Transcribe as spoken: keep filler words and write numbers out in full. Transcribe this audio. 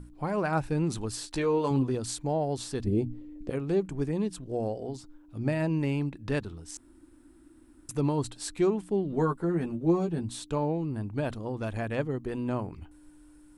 While Athens was still only a small city, there lived within its walls a man named Daedalus, the most skillful worker in wood and stone and metal that had ever been known.